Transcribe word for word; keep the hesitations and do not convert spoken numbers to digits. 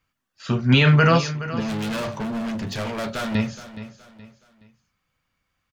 Sus miembros, denominados comúnmente charlatanes,